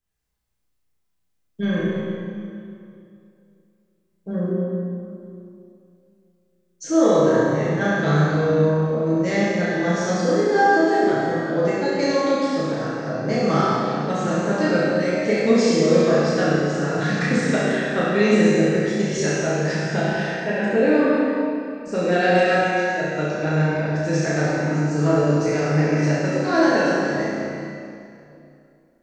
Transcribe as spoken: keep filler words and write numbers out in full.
うん、うん。そうだね。なんかあのね、なんかまあさ、それが例えばなんかお出かけの時とかだったらね、まあ、まあさ、例えばね、結婚式にお呼ばれしたのにさ、なんかさ、まあプリンセスの服着てきちゃったとかさ、なんかそれはそう、柄メガネ来ちゃったとか、なんか靴下片方ずつわざと違うの履いてきちゃったとかはなんかちょっとあれだよね。